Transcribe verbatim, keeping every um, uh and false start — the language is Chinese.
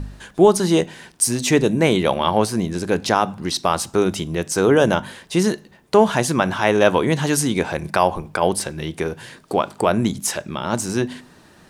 不过这些职缺的内容啊，或是你的这个 job responsibility， 你的责任啊，其实都还是蛮 high level， 因为它就是一个很高很高层的一个管管理层嘛，它只是